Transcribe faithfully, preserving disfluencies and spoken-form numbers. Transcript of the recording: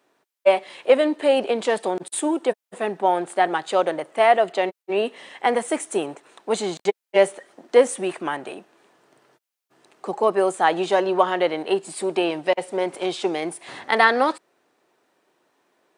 even paid interest on two different bonds that matured on the third of January and the sixteenth, which is just this week, Monday. Cocoa bills are usually one hundred eighty-two day investment instruments and are not